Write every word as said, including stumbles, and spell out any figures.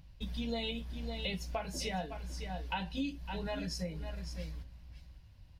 Nikki Lake es parcial. Aquí una reseña.